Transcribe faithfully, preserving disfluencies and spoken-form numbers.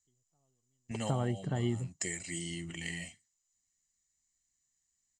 Estaba No, durmiendo, estaba distraído. man, terrible.